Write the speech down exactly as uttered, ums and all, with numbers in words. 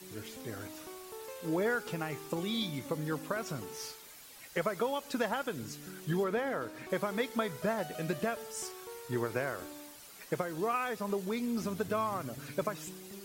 your spirit. Where can I flee from your presence? If I go up to the heavens, you are there. If I make my bed in the depths, you are there. If I rise on the wings of the dawn, if I